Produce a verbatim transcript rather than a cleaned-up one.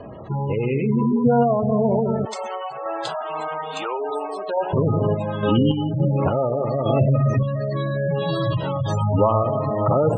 部屋のようだと言った